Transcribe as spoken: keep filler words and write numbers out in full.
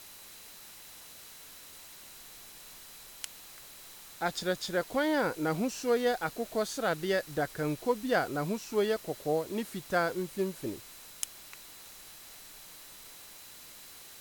Akyerɛkyerɛ kwan a n'ahosuo yɛ akokɔ sradeɛ da kanko bi a n'ahosuo yɛ kɔkɔɔ ne fitaa mfimfini.